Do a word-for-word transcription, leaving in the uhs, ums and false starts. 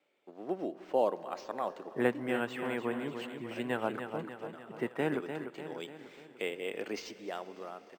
L'admiration ironique du général Comte était telle. E risiediamo durante